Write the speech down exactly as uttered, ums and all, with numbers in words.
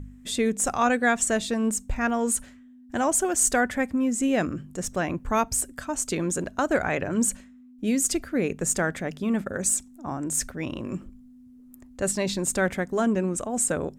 shoots, autograph sessions, panels, and also a Star Trek museum displaying props, costumes, and other items used to create the Star Trek universe on screen. Destination Star Trek London was also